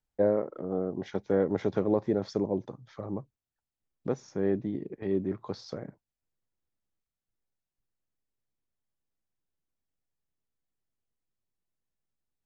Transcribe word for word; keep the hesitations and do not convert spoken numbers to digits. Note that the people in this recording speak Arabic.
آه، مش هت... مش هتغلطي نفس الغلطة، فاهمة؟ بس هي دي هي دي القصة يعني.